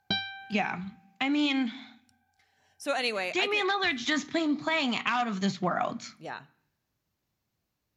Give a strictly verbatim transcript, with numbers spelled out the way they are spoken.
Yeah. I mean... So anyway... Damian think, Lillard's just plain playing out of this world. Yeah.